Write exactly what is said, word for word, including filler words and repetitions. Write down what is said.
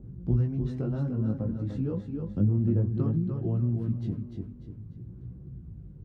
Podem instal·lar en una partició, en un directori o en un fitxer.